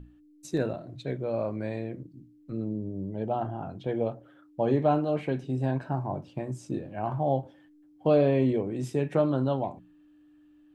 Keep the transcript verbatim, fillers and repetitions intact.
细了，这个没，嗯，没办法，这个我一般都是提前看好天气，然后会有一些专门的网